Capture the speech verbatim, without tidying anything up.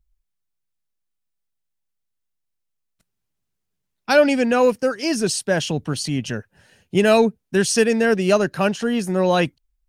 I don't even know if there is a special procedure. You know, they're sitting there, the other countries, and they're like,